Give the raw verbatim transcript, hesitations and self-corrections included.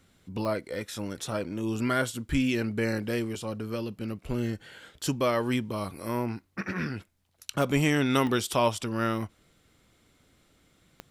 Black excellent type news. Master P and Baron Davis are developing a plan to buy Reebok. Um, I've been hearing numbers tossed around.